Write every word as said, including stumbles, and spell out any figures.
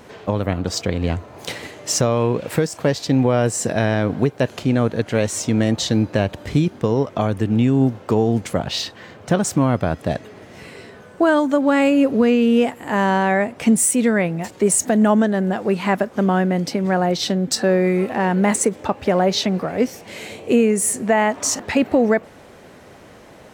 all around Australia. So first question was, uh, with that keynote address, you mentioned that people are the new gold rush. Tell us more about that. Well, the way we are considering this phenomenon that we have at the moment in relation to uh, massive population growth is that people represent